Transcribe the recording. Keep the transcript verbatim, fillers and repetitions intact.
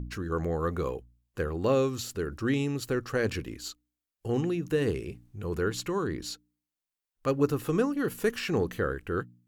century or more ago, their loves, their dreams, their tragedies. Only they know their stories. But with a familiar fictional character,